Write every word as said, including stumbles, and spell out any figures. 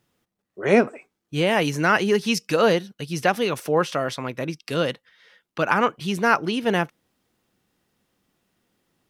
Really? Yeah, he's not. He, he's good. Like he's definitely a four star or something like that. He's good, but I don't. He's not leaving after.